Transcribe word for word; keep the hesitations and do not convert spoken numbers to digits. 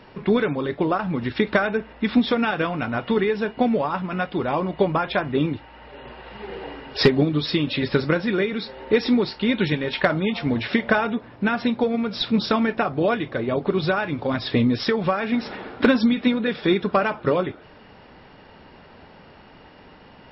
estrutura molecular modificada e funcionarão na natureza como arma natural no combate à dengue. Segundo os cientistas brasileiros, esse mosquito geneticamente modificado nascem com uma disfunção metabólica e, ao cruzarem com as fêmeas selvagens, transmitem o defeito para a prole.